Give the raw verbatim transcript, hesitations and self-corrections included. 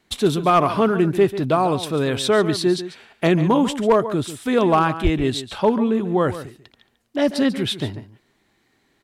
is about one hundred fifty dollars for their services, and most workers feel like it is totally worth it. That's interesting.